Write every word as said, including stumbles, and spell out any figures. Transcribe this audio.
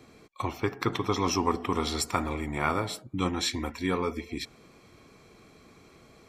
El fet que totes les obertures estan alineades dóna simetria a l'edifici.